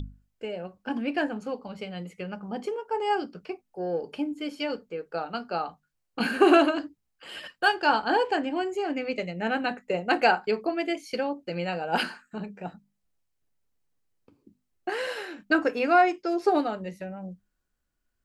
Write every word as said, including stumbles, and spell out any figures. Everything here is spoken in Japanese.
で、あのみかんさんもそうかもしれないんですけど、なんか街中で会うと結構牽制し合うっていうか、なんかなんかあなた日本人よねみたいにはならなくて、なんか横目でしろって見ながらなんかなんか意外とそうなんですよ。なん